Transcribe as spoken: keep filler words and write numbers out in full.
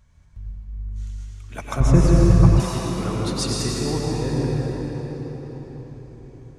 La princesse participe à la haute société européenne.